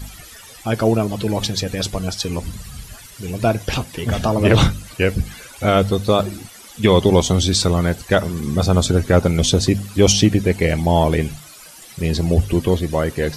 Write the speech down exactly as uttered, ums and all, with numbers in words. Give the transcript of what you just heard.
aika unelmatuloksen sieltä Espanjasta silloin. Milloin tää nyt pelattiinkaan talvella. Jep. Ää, tota, joo, tulos on siis sellainen, että kä- mä sanoisin, että käytännössä sit, jos City tekee maalin, niin se muuttuu tosi vaikeaksi